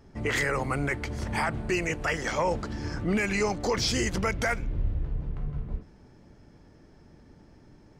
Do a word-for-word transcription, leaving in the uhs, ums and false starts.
يغيروا منك، حابين يطيحوك. من اليوم كل شيء يتبدل.